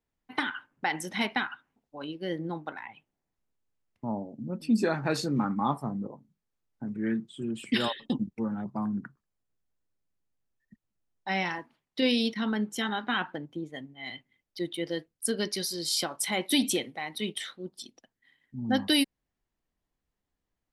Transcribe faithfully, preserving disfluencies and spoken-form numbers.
大，板子太大，我一个人弄不来。哦，那听起来还是蛮麻烦的哦，感觉是需要很多人来帮你。哎呀，对于他们加拿大本地人呢，就觉得这个就是小菜最简单、最初级的。那嗯，对于